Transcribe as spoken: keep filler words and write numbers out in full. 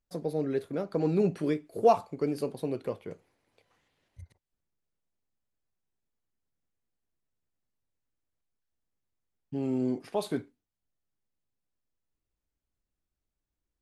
cent pour cent de l'être humain, comment nous, on pourrait croire qu'on connaît cent pour cent de notre corps, tu vois? Hmm, je pense que